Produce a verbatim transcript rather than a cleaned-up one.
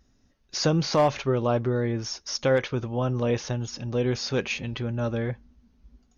Some software libraries start with one license and later switch into another.